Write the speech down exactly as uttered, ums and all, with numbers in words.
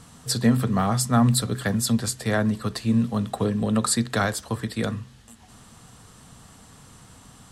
Zudem von Maßnahmen zur Begrenzung des Teer-, Nikotin- und Kohlenmonoxidgehalts profitieren.